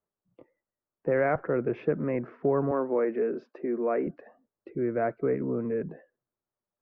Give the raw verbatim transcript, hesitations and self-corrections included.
Thereafter, the ship made four more voyages to Leyte to evacuate wounded.